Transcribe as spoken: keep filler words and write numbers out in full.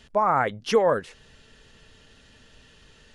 By George!